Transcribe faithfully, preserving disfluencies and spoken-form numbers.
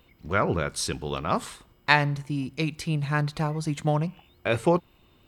Well, that's simple enough. And the eighteen hand towels each morning? Uh, for